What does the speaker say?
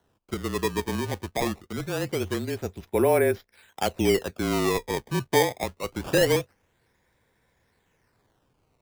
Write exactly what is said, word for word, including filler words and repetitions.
que le, le, le defendes a tu país. En ese momento defendes a tus colores, a tu, a tu equipo, a, a tu juego.